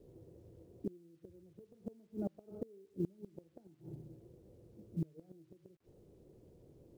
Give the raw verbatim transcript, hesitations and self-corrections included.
Y, pero nosotros somos una parte muy importante. ¿Verdad? Nosotros